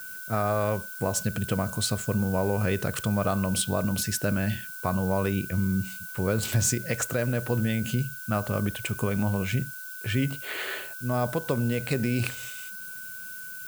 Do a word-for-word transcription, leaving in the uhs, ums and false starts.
A vlastne pri tom, ako sa formovalo, hej, tak v tom rannom solárnom systéme panovali, um, povedzme si, extrémne podmienky na to, aby tu čokoľvek mohlo ži- žiť. No a potom niekedy